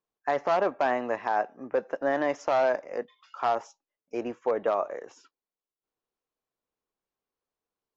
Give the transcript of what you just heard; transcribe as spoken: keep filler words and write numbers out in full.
I thought of buying the hat, but then I saw it cost eighty-four dollars.